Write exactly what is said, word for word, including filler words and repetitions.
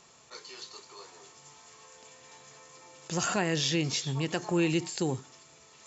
плохая женщина, мне такое лицо